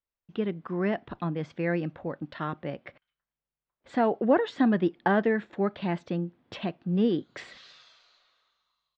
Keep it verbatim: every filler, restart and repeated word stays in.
get a grip on this very important topic. So what are some of the other forecasting techniques?